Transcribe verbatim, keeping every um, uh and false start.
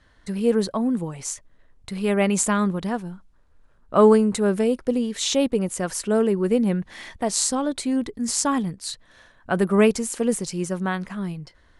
to hear his own voice, to hear any sound whatever, owing to a vague belief shaping itself slowly within him that solitude and silence are the greatest felicities of mankind.